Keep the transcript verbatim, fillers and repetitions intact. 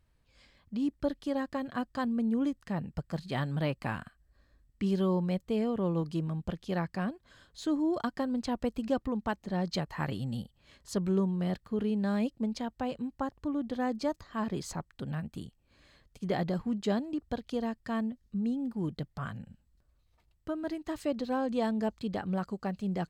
diperkirakan akan menyulitkan pekerjaan mereka. Biro Meteorologi memperkirakan suhu akan mencapai tiga puluh empat derajat hari ini, sebelum merkuri naik mencapai empat puluh derajat hari Sabtu nanti. Tidak ada hujan diperkirakan minggu depan. Pemerintah federal dianggap tidak melakukan tindak